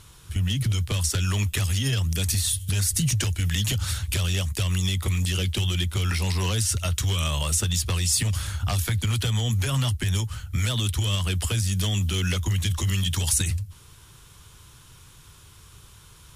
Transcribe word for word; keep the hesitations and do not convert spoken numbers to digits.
public de par sa longue carrière d'instituteur public, carrière terminée comme directeur de l'école Jean Jaurès à Thouars. Sa disparition affecte notamment Bernard Pénaud, maire de Thouars et président de la communauté de communes du Thouarçais.